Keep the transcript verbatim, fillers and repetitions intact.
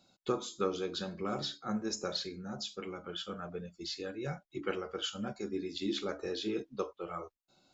Tots dos exemplars han d'estar signats per la persona beneficiària i per la persona que dirigeix la tesi doctoral.